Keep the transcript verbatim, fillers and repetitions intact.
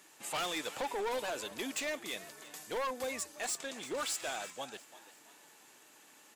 Finally, the poker world has a new champion. Norway's Espen Jorstad won the